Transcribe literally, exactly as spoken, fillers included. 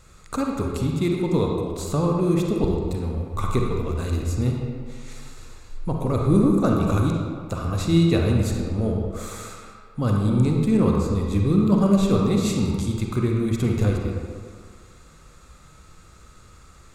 彼と聞いていることがこう伝わる一言っていうのをかけることが大事ですね。まあこれは夫婦間に限った話じゃないんですけども、まあ人間というのはですね、自分の話を熱心に聞いてくれる人に対して